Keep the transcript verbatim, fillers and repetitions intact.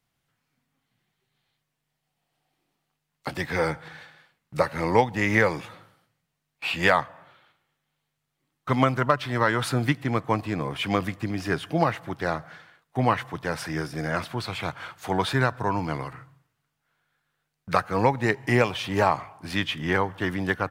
Adică, dacă în loc de el și ea, când mă întreba cineva, eu sunt victimă continuă și mă victimizez, cum aș putea, cum aș putea să ies din ea? Am spus așa, folosirea pronumelor. Dacă în loc de el și ea zici, eu te-ai vindecat